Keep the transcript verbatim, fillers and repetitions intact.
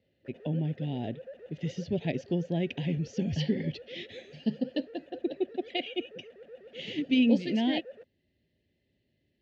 Like, oh my God, if this is what high school's like, I am so screwed. Like, being well, not... Grade,